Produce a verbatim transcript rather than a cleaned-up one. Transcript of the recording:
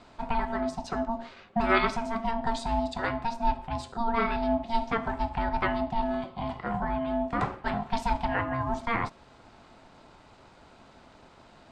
Pero con este champú me da la sensación que os he dicho antes de frescura, de limpieza, porque creo que también tiene eh, ajo de menta, bueno, que es el que más me gusta.